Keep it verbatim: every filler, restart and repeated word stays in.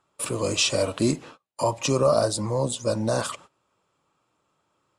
آفریقای شرقی آبجو را از موز و نخل